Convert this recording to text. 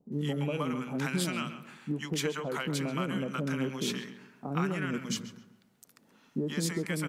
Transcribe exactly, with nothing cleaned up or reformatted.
이 목마름은 단순한 육체적 갈증만을 나타내는 것이 아니라는 것입니다. 예수님께서